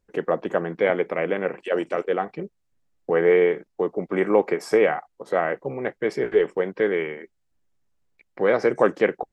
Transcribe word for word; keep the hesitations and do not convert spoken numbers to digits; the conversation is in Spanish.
que prácticamente le trae la energía vital del ángel, puede, puede cumplir lo que sea. O sea, es como una especie de fuente de... puede hacer cualquier